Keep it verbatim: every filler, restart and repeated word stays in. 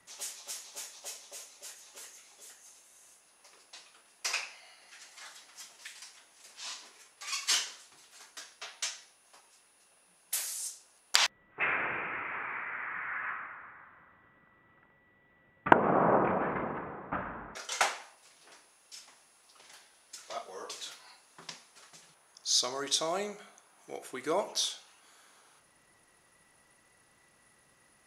That worked. Summary time. What have we got?